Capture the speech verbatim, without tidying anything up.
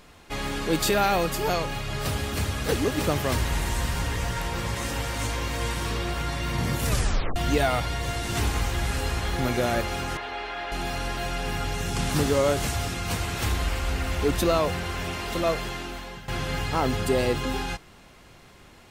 Wait, chill out, chill out. Where'd Luffy come from? Yeah. Oh my god. Oh my god. Wait, chill out. Chill out. I'm dead.